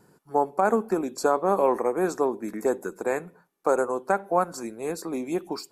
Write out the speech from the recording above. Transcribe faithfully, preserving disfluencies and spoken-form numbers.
Mon pare utilitzava el revés del bitllet de tren per anotar quants diners li havia costat.